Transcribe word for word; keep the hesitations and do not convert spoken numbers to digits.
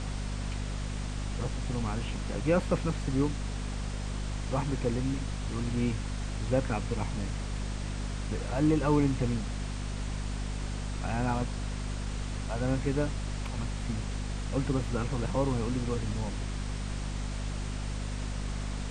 رحت قلت له معلش بتاع. جه يا اسطى في نفس اليوم راح مكلمني يقول لي ايه ازيك يا عبد الرحمن. قال لي الاول انت مين؟ انا عملت انا كده عملت فيه قلت بس ده الفا بيحور وهيقول لي دلوقتي ان هو